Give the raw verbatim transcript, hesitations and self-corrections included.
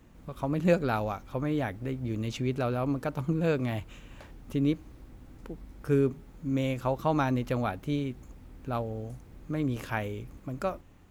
เพราะเขาไม่เลือกเราอ่ะเขาไม่อยากได้อยู่ในชีวิตเราแล้วมันก็ต้องเลิกไงทีนี้คือเมย์เขาเข้ามาในจังหวะที่เราไม่มีใครมันก็